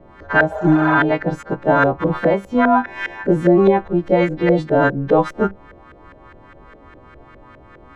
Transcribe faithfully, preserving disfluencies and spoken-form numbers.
на лекарската професия. За някои тя изглежда доста